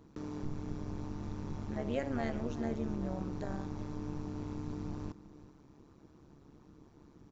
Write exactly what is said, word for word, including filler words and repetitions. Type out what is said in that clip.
Наверное, нужно ремнем, да.